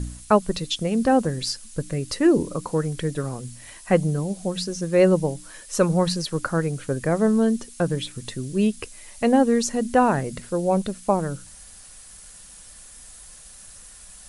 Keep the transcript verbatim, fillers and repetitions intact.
Alpatich named others, but they too, according to Dron, had no horses available. Some horses were carting for the government, others were too weak, and others had died for want of fodder.